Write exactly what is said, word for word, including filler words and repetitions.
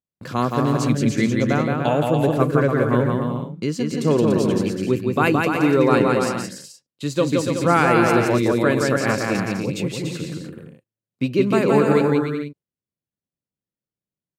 Confidence you've been dreaming about, all from the comfort of your home, isn't a total mystery with Byte Clear Aligners. Just don't be surprised if all your friends are asking, what's your secret? Begin by ordering